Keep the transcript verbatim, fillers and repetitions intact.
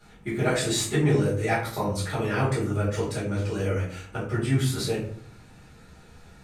you could actually stimulate the axons coming out of the ventral tegmental area and produce the same